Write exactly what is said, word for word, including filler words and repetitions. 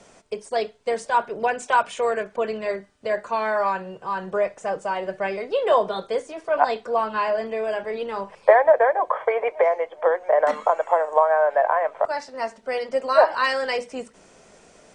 it's like they're stop one stop short of putting their, their car on, on bricks outside of the front yard. You know about this. You're from, like, Long Island or whatever, you know. There are no, there are no crazy bandaged birdmen on, on the part of Long Island that I am from. The question has to print. Did Long yeah. Island iced teas